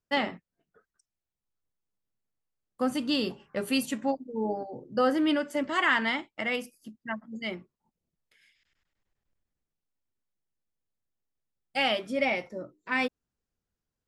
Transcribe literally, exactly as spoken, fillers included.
É, consegui. Eu fiz, tipo, doze minutos sem parar, né? Era isso que precisava fazer. É, direto.